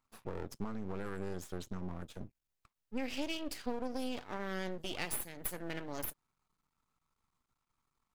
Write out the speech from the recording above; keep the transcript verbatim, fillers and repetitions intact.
whether it's money, whatever it is, there's no margin. You're hitting totally on the essence of minimalism.